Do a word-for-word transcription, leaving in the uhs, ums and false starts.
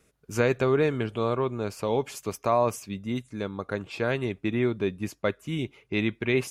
За это время международное сообщество стало свидетелем окончания периода деспотии и репрессий